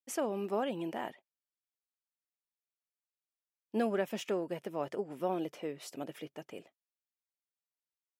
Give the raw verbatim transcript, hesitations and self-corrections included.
som var ingen där. Nora förstod att det var ett ovanligt hus de hade flyttat till.